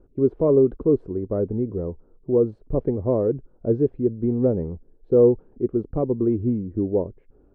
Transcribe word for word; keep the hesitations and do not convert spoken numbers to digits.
He was followed closely by the Negro, who was puffing hard, as if he had been running, so it was probably he who watched.